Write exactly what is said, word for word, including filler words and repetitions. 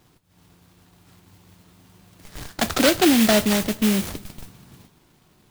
Открой календарь на этот месяц.